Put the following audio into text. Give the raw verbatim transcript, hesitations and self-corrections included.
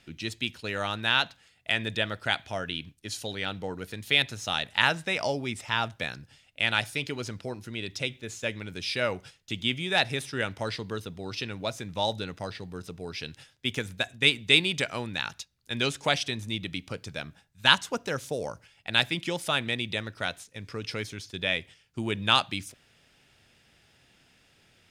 So just be clear on that. And the Democrat Party is fully on board with infanticide, as they always have been. And I think it was important for me to take this segment of the show to give you that history on partial birth abortion and what's involved in a partial birth abortion, because that, they, they need to own that. And those questions need to be put to them. That's what they're for. And I think you'll find many Democrats and pro-choicers today who would not be for